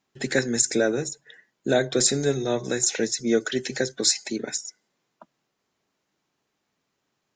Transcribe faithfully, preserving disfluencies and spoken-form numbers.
Críticas mezcladas, la actuación de Loveless recibió críticas positivas.